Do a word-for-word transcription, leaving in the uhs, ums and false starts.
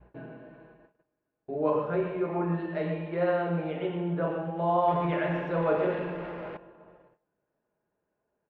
هو خير الأيام عند الله عز وجل.